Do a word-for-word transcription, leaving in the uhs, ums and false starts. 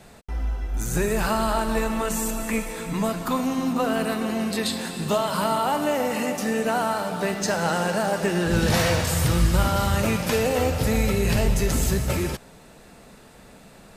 ज़ेहाल मस्की मकुम्बरंजिश बहाले हिजरा बेचारा दिल है सुनाई देती है जिसकी